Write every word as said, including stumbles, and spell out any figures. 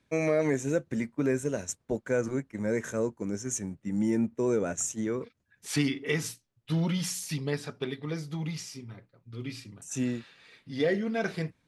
No mames, esa película es de las pocas, güey, que me ha dejado con ese sentimiento de vacío. Sí, es durísima esa película, es durísima, cabrón, durísima. Sí, Y hay un argentino